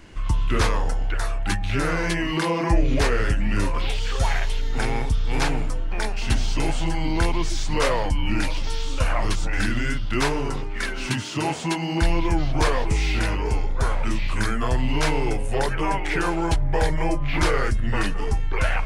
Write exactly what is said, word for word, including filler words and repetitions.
Down. The gang love the wag niggas. Uh-uh. She Sosa love the slouch niggas. Let's get it done. She Sosa love the rap shit. The green I love, I don't care about no black nigga.